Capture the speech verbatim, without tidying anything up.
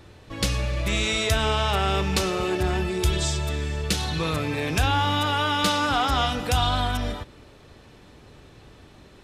Dia menangis mengenang